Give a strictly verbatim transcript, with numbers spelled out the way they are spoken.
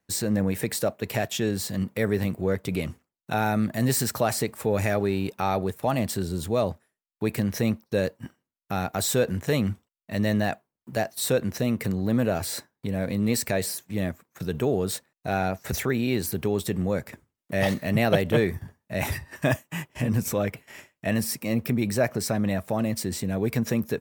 and then we fixed up the catches and everything worked again. Um, and this is classic for how we are with finances as well. We can think that uh, a certain thing, and then that, that certain thing can limit us. You know, in this case, you know, for the doors, uh, for three years, the doors didn't work. And, and now they do. And it's like, and it's, and it can be exactly the same in our finances. You know, we can think that